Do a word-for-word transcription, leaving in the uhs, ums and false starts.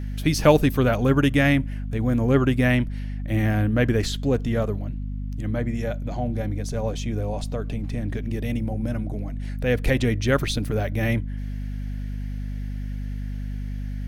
If he's healthy for that Liberty game, they win the Liberty game, and maybe they split the other one. You know, maybe the the home game against L S U, they lost thirteen ten, couldn't get any momentum going. They have K J Jefferson for that game.